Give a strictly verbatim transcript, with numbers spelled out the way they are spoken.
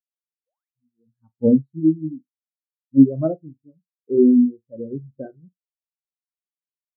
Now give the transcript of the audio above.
En Japón sí me llama la atención, eh, me gustaría visitarlo.